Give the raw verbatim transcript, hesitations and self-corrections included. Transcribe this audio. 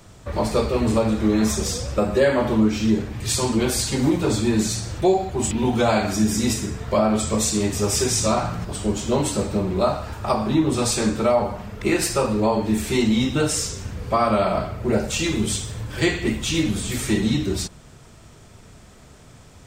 Nós tratamos lá de doenças da dermatologia, que são doenças que muitas vezes poucos lugares existem para os pacientes acessar. Nós continuamos tratando lá. Abrimos a central estadual de feridas para curativos repetidos de feridas.